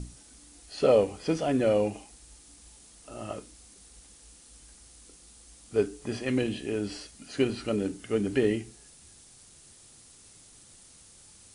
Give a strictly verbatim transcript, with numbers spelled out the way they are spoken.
So, since I know uh, that this image is as good as it's going to, going to be,